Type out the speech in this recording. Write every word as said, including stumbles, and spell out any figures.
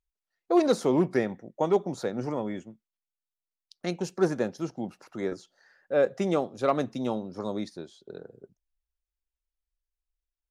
Eu ainda sou do tempo, quando eu comecei no jornalismo, em que os presidentes dos clubes portugueses uh, tinham, geralmente tinham jornalistas uh,